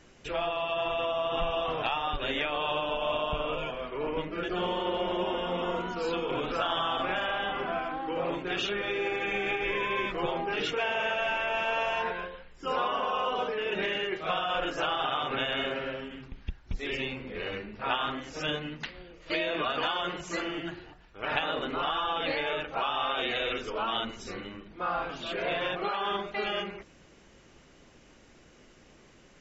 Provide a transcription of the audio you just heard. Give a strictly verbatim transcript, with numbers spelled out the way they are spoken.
Singen, tanzen, Philonanzen, hellen Lagerfeuers glanzen, Marsche, Bronfen,